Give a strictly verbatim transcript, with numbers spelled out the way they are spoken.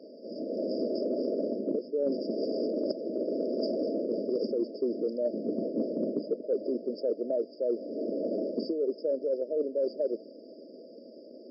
This one, let's go deep in there, let's put deep inside the mouth, so see what it turns over, holding those headed.